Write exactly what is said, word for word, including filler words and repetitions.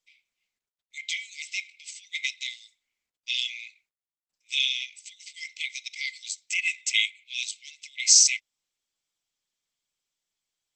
We do, I think, before we get there, um, the fourth round pick that the Packers didn't take was one thirty-six.